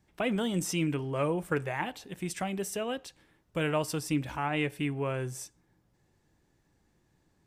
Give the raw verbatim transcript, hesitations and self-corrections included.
five million seemed low for that if he's trying to sell it, but it also seemed high if he was